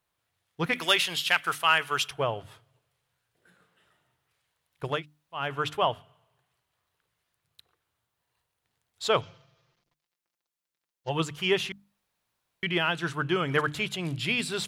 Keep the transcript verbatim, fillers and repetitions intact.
Look at Galatians chapter five, verse twelve. Galatians five, verse twelve. So, what was the key issue Judaizers were doing? They were teaching Jesus